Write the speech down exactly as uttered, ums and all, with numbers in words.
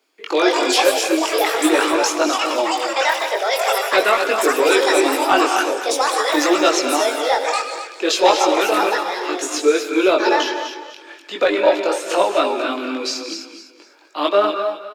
Gold schätzen wie der Hamster nach vorn. Er dachte, für Gold kann man alles kaufen, besonders Mann. Der schwarze Müller hatte zwölf Müllerburschen, die bei ihm auch das Zaubern lernen mussten. Aber